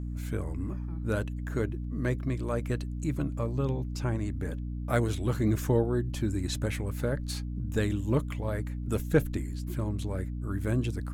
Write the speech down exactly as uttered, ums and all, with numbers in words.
film mm-hmm. that could make me like it even a little tiny bit. I was looking forward to the special effects. They look like the fifties, films like Revenge of the